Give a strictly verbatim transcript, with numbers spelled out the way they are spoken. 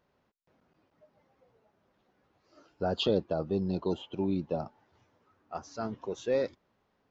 La Cheta venne costruita a San José